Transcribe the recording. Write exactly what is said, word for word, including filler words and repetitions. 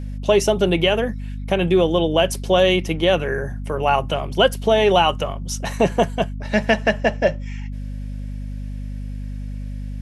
play something together, kind of do a little let's play together for Loud Thumbs. Let's play Loud Thumbs.